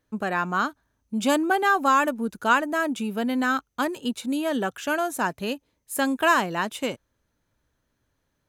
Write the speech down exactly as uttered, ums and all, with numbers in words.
પરંપરામાં, જન્મના વાળ ભૂતકાળના જીવનના અનિચ્છનીય લક્ષણો સાથે સંકળાયેલા છે.